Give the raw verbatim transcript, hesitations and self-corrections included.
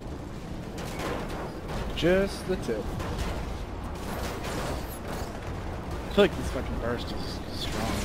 Just the tip. I feel like this fucking burst is strong.